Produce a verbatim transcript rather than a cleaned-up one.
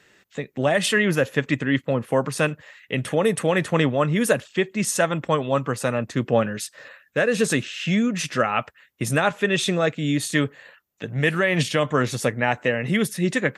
I think last year he was at fifty-three point four percent. In twenty twenty twenty-one, he was at fifty-seven point one percent on two-pointers. That is just a huge drop. He's not finishing like he used to. The mid-range jumper is just like not there. And he was he took a